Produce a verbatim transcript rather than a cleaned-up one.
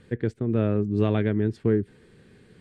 A questão da, dos alagamentos foi,